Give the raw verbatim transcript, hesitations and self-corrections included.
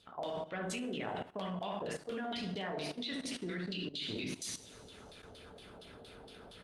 of Brasilia from office for ninety days due to security issues.